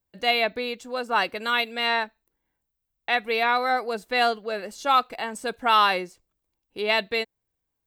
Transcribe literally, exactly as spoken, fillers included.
The day at beach was like a nightmare. Every hour was filled with shock and surprise. He had been